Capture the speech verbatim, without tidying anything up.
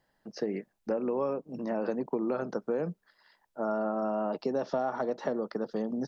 رومانسية، ده اللي هو يعني أغانيه كلها أنت فاهم. آه كده فيها حاجات حلوة كده فاهمني.